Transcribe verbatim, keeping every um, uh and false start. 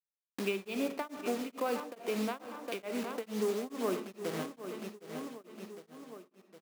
Gehienetan publikoa izaten da erabiltzen dugun goitizena.